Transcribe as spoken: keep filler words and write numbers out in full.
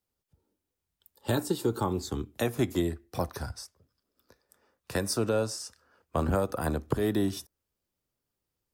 Herzlich willkommen zum F E G Podcast. Kennst du das? Man hört eine Predigt